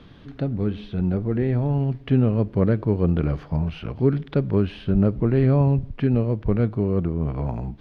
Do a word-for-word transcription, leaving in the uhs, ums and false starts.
Ta bosse, Napoléon, tu n'auras pas la couronne de la France. Roule ta bosse, Napoléon, tu n'auras pas la couronne de